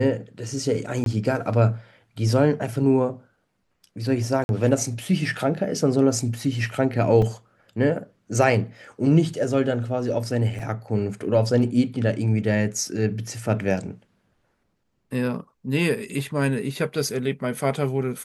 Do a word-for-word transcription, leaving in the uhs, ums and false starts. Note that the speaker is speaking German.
ne, das ist ja eigentlich egal, aber die sollen einfach nur, wie soll ich sagen, wenn das ein psychisch Kranker ist, dann soll das ein psychisch Kranker auch, ne, sein. Und nicht, er soll dann quasi auf seine Herkunft oder auf seine Ethnie da irgendwie da jetzt äh, beziffert werden. Ja, nee, ich meine, ich habe das erlebt. Mein Vater wurde